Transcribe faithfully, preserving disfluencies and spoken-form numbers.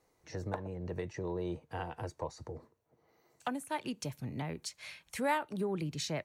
as many individually uh, as possible. On a slightly different note, throughout your leadership,